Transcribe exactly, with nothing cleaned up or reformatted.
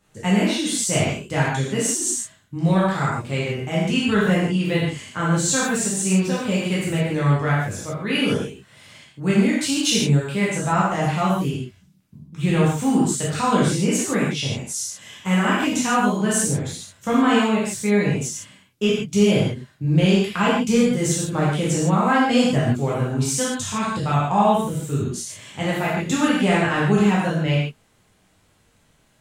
And as you say, Doctor, this is more complicated and deeper than even on the surface it seems, okay, kids making their own breakfast. But really, when you're teaching your kids about that healthy, you know, foods, the colors, it is a great chance. And I can tell the listeners from my own experience, it did make, I did this with my kids. And while I made them for them, we still talked about all of the foods. And if I could do it again, I would have them make